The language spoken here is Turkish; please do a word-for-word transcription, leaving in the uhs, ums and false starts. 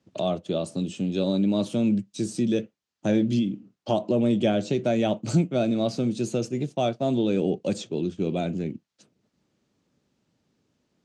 artıyor aslında düşününce. O animasyon bütçesiyle hani bir patlamayı gerçekten yapmak ve animasyon bütçesi arasındaki farktan dolayı o açık oluşuyor bence.